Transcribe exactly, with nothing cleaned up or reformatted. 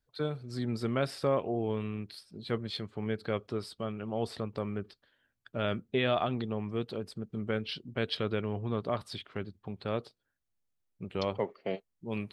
sieben Semester und ich habe mich informiert gehabt, dass man im Ausland damit ähm, eher angenommen wird als mit einem Bench Bachelor, der nur hundertachtzig Creditpunkte hat. Und ja, Okay. und